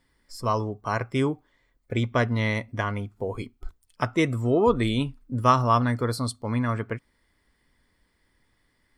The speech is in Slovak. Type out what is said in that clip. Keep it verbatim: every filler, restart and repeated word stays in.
svalovú partiu, prípadne daný pohyb. A tie dôvody, dva hlavné, ktoré som spomínal, že pre